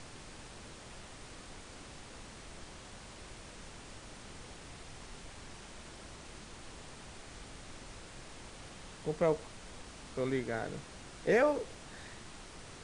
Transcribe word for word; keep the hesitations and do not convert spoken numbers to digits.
Comprar o... Tô ligado. Eu...